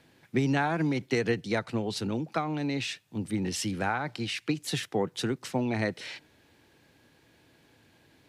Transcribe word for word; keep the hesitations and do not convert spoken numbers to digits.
Wie er mit dieser Diagnose umgegangen ist und wie er seinen Weg in Spitzensport zurückgefunden hat.